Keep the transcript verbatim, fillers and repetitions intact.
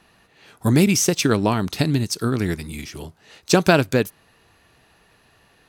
Or maybe set your alarm ten minutes earlier than usual. Jump out of bed